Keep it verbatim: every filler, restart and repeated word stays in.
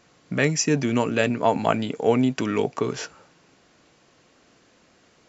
banks here do not lend out money only to locals